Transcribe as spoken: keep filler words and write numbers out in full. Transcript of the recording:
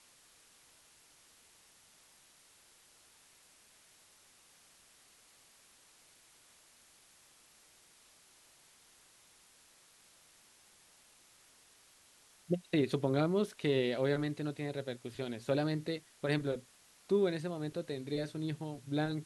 Sí, supongamos que obviamente no tiene repercusiones, solamente, por ejemplo, tú en ese momento tendrías un hijo blanco